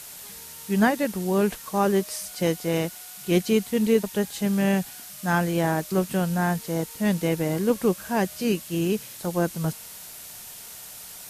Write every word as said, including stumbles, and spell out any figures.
United World College 제제 게지 튠디부터 치면 나리아 롭존 나제 튠데베 룹두 카지기 저거였던